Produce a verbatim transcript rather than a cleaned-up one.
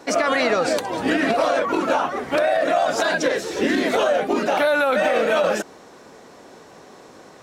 Cabriros. ¡Hijo de puta! ¡Pedro Sánchez! ¡Hijo de puta! ¡Qué locura!